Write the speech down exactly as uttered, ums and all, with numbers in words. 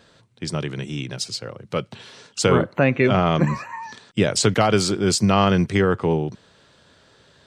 He's not even a he necessarily. But so right. Thank you. um, yeah, so God is this non-empirical